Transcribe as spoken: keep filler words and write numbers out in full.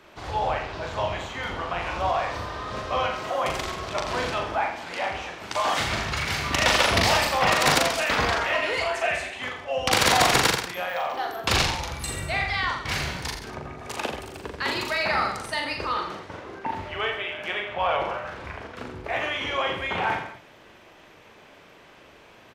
Boy, as long as you remain alive, earn points to bring them back to the action front. And execute all targets to the A O. They're down. I need radar. Send recon. U A V getting flyover. Enemy U A V active.